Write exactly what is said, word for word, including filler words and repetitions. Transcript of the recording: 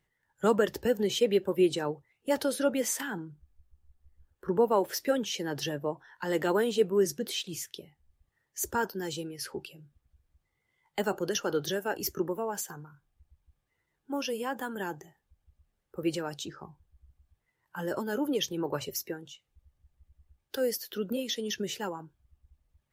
Robert pewny siebie powiedział: ja to zrobię sam. Próbował wspiąć się na drzewo, ale gałęzie były zbyt śliskie. Spadł na ziemię z hukiem. Ewa podeszła do drzewa i spróbowała sama. Może ja dam radę, powiedziała cicho. Ale ona również nie mogła się wspiąć. To jest trudniejsze niż myślałam.